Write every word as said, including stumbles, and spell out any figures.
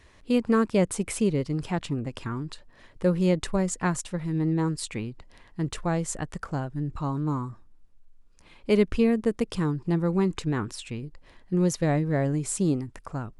He had not yet succeeded in catching the Count, though he had twice asked for him in Mount Street, and twice at the club in Pall Mall. It appeared that the Count never went to Mount Street, and was very rarely seen at the club.